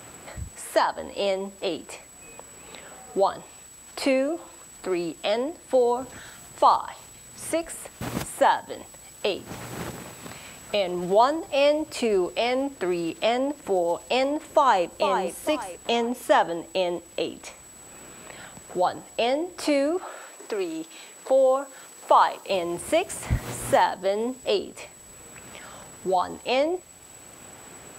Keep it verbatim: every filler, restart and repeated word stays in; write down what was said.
seven, and eight. One, two, three, and four, five, six, seven, eight. And one, and two, and three, and four, and five, five and six, five, and seven, and eight. One, and two, three, four, five, and six, seven, eight. One, and